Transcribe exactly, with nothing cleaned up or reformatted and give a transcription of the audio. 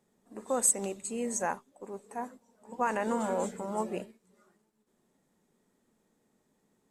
rwose nibyiza kuruta kubana numuntu mubi